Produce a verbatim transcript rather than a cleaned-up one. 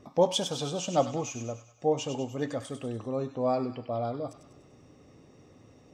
Απόψε θα σας δώσω ένα μπούσουλα πώς εγώ βρήκα αυτό το υγρό ή το άλλο ή το παράλληλο.